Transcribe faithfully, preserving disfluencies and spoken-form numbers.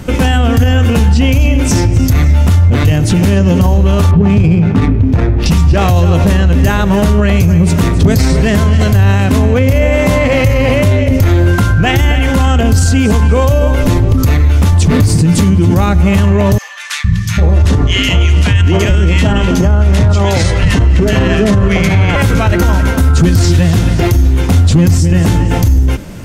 Fella in blue jeans, dancing with an older queen. She's all up in her diamond rings, twisting the night away. Man, you wanna see her go, twisting to the rock and roll. Yeah, you find the young and old, twisting. Everybody come on, twisting, twisting.